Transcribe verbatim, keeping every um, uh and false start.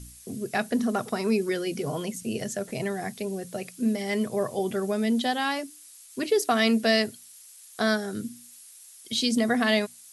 up until that point, we really do only see Ahsoka interacting with like men or older women Jedi, which is fine, but um, she's never had